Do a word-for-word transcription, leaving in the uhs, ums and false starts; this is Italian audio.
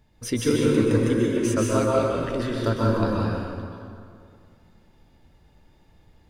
Sei giorni i tentativi per salvarlo risultarono vani.